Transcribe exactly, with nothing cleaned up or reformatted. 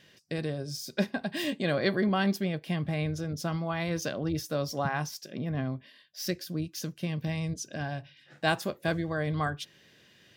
It is, you know, it reminds me of campaigns in some ways, at least those last, you know, six weeks of campaigns. Uh, that's what February and March